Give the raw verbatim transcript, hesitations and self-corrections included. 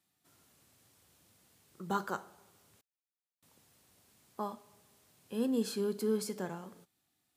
バカ。あ、絵に集中してたら